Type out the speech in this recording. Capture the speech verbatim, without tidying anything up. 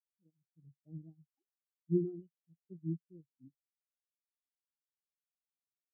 arkadaşlar varsa bunlarla kitapta büyütüyorsunuz.